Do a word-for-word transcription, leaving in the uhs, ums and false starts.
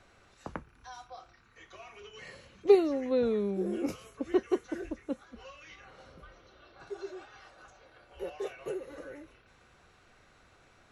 Boom, boom.